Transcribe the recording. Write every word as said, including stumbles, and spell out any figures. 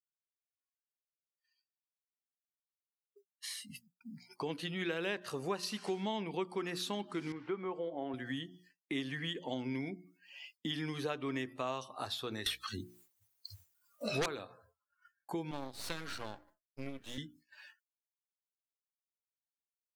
Continue la lettre. Voici comment nous reconnaissons que nous demeurons en lui et lui en nous. Il nous a donné part à son esprit. Voilà comment Saint Jean nous dit